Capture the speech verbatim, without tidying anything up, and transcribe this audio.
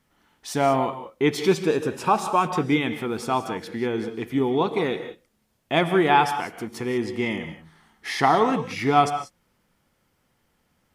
So it's just a, it's a tough spot to be in for the Celtics, because if you look at every aspect of today's game, Charlotte just